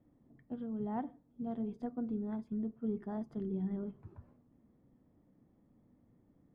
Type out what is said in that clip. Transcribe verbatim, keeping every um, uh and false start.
Irregular, la revista continúa siendo publicada hasta el día de hoy.